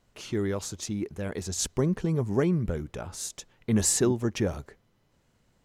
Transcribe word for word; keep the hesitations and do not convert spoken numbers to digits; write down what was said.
Curiosity, there is a sprinkling of rainbow dust in a silver jug.